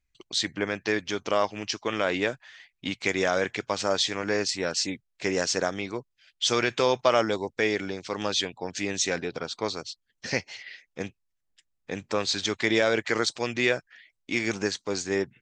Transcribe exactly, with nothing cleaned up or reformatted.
Simplemente yo trabajo mucho con la I A y quería ver qué pasaba si uno le decía si quería ser amigo, sobre todo para luego pedirle información confidencial de otras cosas. En- Entonces yo quería ver qué respondía y después de